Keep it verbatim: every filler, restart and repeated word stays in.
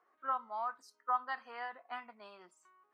promote stronger hair and nails.